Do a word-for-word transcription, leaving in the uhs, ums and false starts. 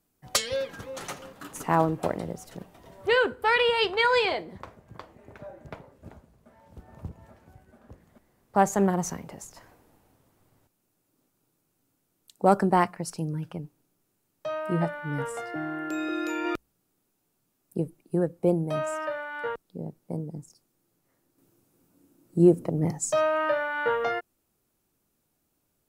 It's how important it is to me. Dude, thirty-eight million! Plus, I'm not a scientist. Welcome back, Christine Lakin. You have been missed. You've, you have been missed. You have been missed. You've been missed.